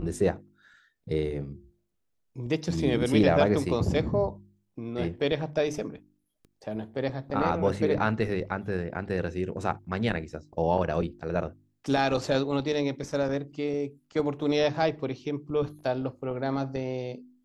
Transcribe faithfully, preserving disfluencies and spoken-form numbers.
donde sea. Eh, de hecho, si me permites sí, darte un sí. consejo, no sí. esperes hasta diciembre. O sea, no esperes hasta enero. Ah, vos no decís antes de, antes, de, antes de recibir, o sea, mañana quizás, o ahora, hoy, a la tarde. Claro, o sea, uno tiene que empezar a ver qué, qué oportunidades hay. Por ejemplo, están los programas de